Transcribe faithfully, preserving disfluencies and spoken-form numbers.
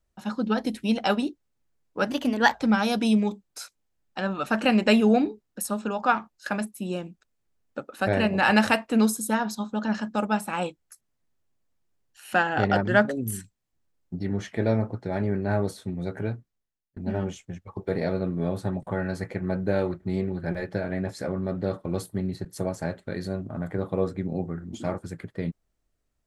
فاخد وقت طويل قوي، وادرك ان الوقت معايا بيموت. انا ببقى فاكره ان ده يوم، بس هو في الواقع خمس ايام. ببقى فاكره فاهم ان قصدك. انا خدت نص ساعه، بس هو في الواقع انا خدت اربع ساعات. يعني عامة فادركت. دي مشكلة أنا كنت بعاني منها بس في المذاكرة، إن أنا مم. مش مش باخد بالي أبدا. ببقى مثلا مقرر إن أنا أذاكر مادة واتنين وتلاتة، ألاقي نفسي أول مادة خلصت مني ست سبع ساعات، فإذا أنا كده خلاص جيم أوفر، مش هعرف أذاكر تاني.